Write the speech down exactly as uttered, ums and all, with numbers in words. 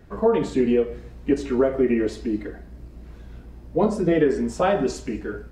recording studio gets directly to your speaker. Once the data is inside the speaker,